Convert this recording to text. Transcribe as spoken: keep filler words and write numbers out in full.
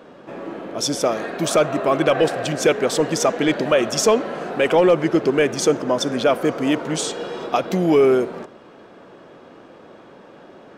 Parce que ça, tout ça dépendait d'abord d'une seule personne qui s'appelait Thomas Edison. Mais quand on a vu que Thomas Edison commençait déjà à faire payer plus à tout... Euh,